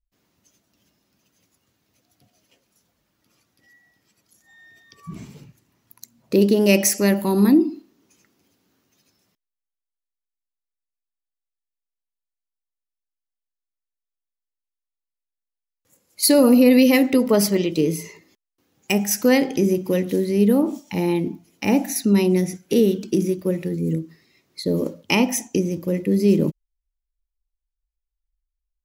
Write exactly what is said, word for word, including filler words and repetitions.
Taking x square common, so here we have two possibilities. X square is equal to zero and x minus eight is equal to zero. So x is equal to zero.